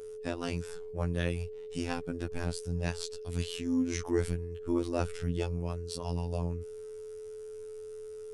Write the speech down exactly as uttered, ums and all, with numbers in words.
At length, one day, he happened to pass the nest of a huge griffin who had left her young ones all alone.